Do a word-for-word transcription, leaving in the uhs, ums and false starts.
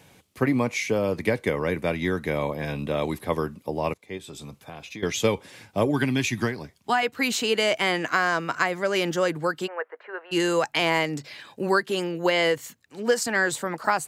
pretty much uh, the get-go, right, about a year ago, and uh, we've covered a lot of cases in the past year. So uh, we're going to miss you greatly. Well, I appreciate it, and um, I've really enjoyed working with the two of you and working with listeners from across